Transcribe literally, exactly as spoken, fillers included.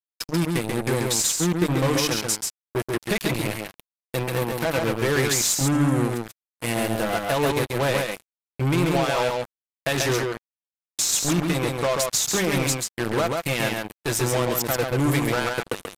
sweeping, you're doing swooping motions with your picking hand in, in kind of a very smooth and uh, elegant way. Meanwhile, as you're sweeping across the strings, your left hand is the one that's kind of moving rapidly.